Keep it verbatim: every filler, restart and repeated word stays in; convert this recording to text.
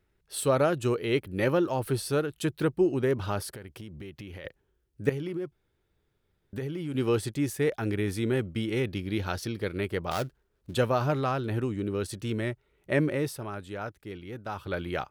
स्वरा, जो एक naval officer चित्रप्पु Uday Bhaskar की बेटी है, दिल्ली में दिल्ली यूनिवर्सिटी से अंग्रेज़ी में बी ए डिग्री हासिल करने के बाद जवाहरलाल नेहरू यूनिवर्सिटी में एम ए समाजियात के लिए दाखिला लिया।